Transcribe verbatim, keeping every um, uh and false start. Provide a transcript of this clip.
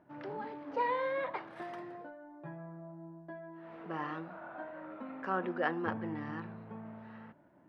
Cuaca. Bang, kalau dugaan Mak benar,